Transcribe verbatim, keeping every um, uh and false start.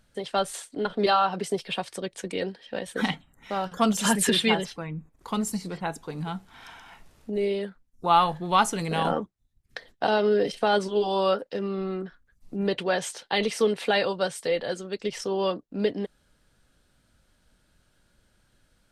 Ich war's nach einem Jahr habe ich es nicht geschafft, zurückzugehen. Ich weiß nicht. War, Konntest war es nicht zu schwierig. Herz bringen. Konntest nicht übers Herz bringen, ha? Nee. Wow, wo warst du denn genau? Ja. Ähm, ich war so im Midwest, eigentlich so ein Flyover State, also wirklich so mitten